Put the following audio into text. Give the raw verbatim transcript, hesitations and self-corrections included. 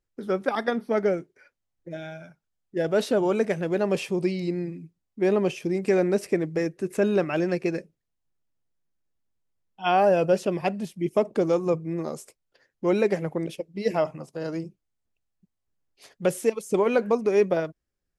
مش بقى في حاجة انفجرت. يا يا باشا، بقول لك احنا بقينا مشهورين. بقينا مشهورين كده، الناس كانت بقت تتسلم علينا كده. اه يا باشا، محدش بيفكر يلا بينا اصلا. بقول لك احنا كنا شبيحة واحنا صغيرين. بس بس بقول لك برضه ايه بقى.